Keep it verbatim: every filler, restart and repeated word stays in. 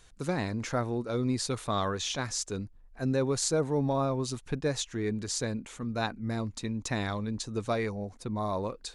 The van travelled only so far as Shaston, and there were several miles of pedestrian descent from that mountain town into the Vale to Marlott.